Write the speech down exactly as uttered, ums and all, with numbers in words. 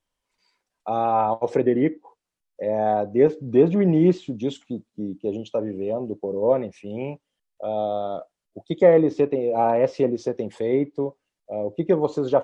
ao Frederico, é, desde, desde o início disso que, que, que a gente está vivendo, do corona, enfim, uh, o que, que a, L C tem, a S L C tem feito, uh, o que, que vocês já